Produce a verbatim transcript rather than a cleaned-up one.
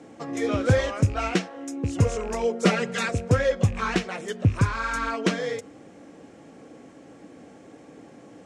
Getting laid tonight, switching roll tight, got sprayed by ice, and I hit the highway.